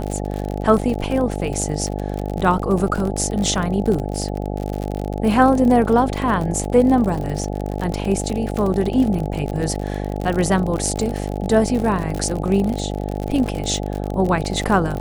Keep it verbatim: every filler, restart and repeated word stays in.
hats, healthy pale faces, dark overcoats and shiny boots. They held in their gloved hands thin umbrellas and hastily folded evening papers that resembled stiff, dirty rags of greenish, pinkish, or whitish color.